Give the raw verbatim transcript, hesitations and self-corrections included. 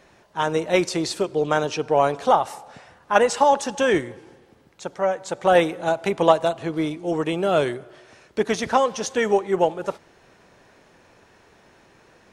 and the eighties football manager Brian Clough. And it's hard to do, to, pr- to play uh, people like that who we already know, because you can't just do what you want with the